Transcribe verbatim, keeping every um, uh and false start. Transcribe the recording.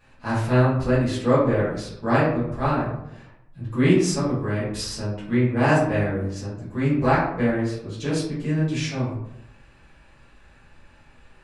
I found plenty strawberries, ripe with pride, and green summer grapes, and green raspberries, and the green blackberries was just beginning to show.